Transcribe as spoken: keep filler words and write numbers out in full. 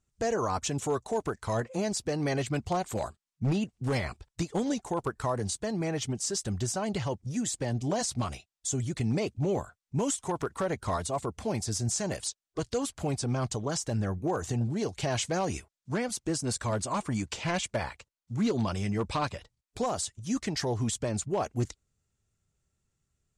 better option for a corporate card and spend management platform. Meet Ramp, the only corporate card and spend management system designed to help you spend less money so you can make more. Most corporate credit cards offer points as incentives, but those points amount to less than their worth in real cash value. Ramp's business cards offer you cash back, real money in your pocket. Plus, you control who spends what with